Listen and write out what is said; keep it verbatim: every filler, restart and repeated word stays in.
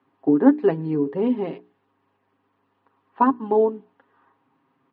của rất là nhiều thế hệ. Pháp môn